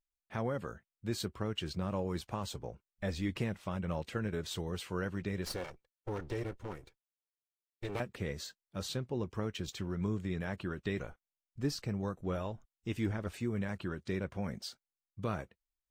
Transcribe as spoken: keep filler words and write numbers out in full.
However, this approach is not always possible, as you can't find an alternative source for every dataset, or data point. In that case, a simple approach is to remove the inaccurate data. This can work well, if you have a few inaccurate data points. But,